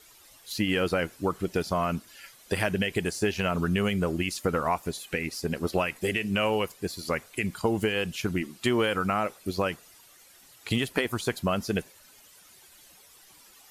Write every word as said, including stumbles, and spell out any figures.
C E Os I've worked with this on, they had to make a decision on renewing the lease for their office space. And it was like, they didn't know if this was like in COVID, should we do it or not? It was like, can you just pay for six months? And it,